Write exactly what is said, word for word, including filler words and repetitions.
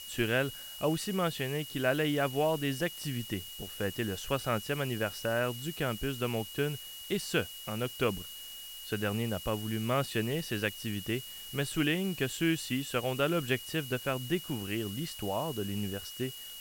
Turel a aussi mentionné qu'il allait y avoir des activités pour fêter le soixantième anniversaire du campus de Moncton, et ce, en octobre. Ce dernier n'a pas voulu mentionner ces activités, mais souligne que ceux-ci seront dans l'objectif de faire découvrir l'histoire de l'université